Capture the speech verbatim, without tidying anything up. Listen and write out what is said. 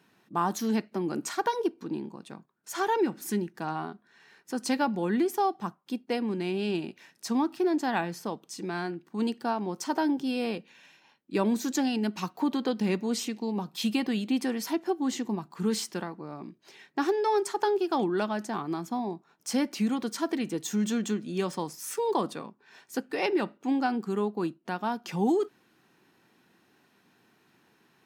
마주했던 건 차단기뿐인 거죠. 사람이 없으니까. 그래서 제가 멀리서 봤기 때문에 정확히는 잘 알 수 없지만 보니까 뭐 차단기에 영수증에 있는 바코드도 대보시고 막 기계도 이리저리 살펴보시고 막 그러시더라고요. 한동안 차단기가 올라가지 않아서 제 뒤로도 차들이 이제 줄줄줄 이어서 쓴 거죠. 그래서 꽤 몇 분간 그러고 있다가 겨우